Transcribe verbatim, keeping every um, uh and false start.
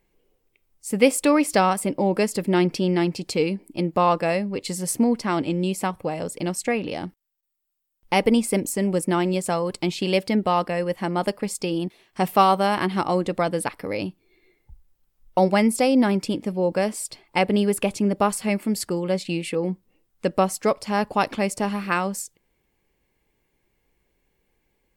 So this story starts in August of nineteen ninety-two in Bargo, which is a small town in New South Wales in Australia. Ebony Simpson was nine years old and she lived in Bargo with her mother Christine, her father and her older brother Zachary. On Wednesday, nineteenth of August, Ebony was getting the bus home from school as usual. The bus dropped her quite close to her house.